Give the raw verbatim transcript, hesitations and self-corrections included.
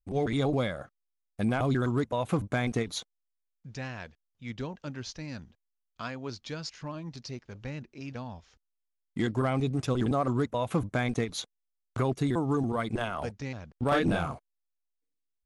WarioWare. And now you're a rip-off of Band-Aids. Dad, you don't understand. I was just trying to take the Band-Aid off. You're grounded until you're not a rip-off of Band-Aids. Go to your room right now. But Dad... Right now.